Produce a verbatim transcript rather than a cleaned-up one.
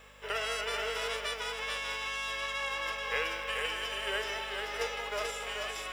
El día en que tú naciste